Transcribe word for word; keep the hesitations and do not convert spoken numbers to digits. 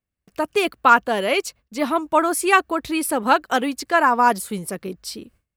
ततेक पातर अछि जे हम पड़ोसिया कोठरी सभक अरुचिकर आवाज सुनि सकैत छी।